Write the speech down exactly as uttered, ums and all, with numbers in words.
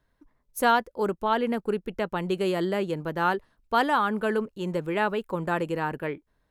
சாத் ஒரு பாலின குறிப்பிட்ட பண்டிகை அல்ல என்பதால், பல ஆண்களும் இந்த விழாவைக் கொண்டாடுகிறார்கள்.